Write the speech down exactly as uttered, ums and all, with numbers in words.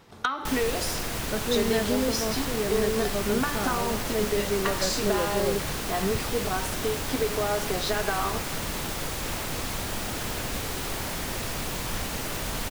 En plus, je déguste une ma tante de Archibald, la microbrasserie québécoise que j'adore.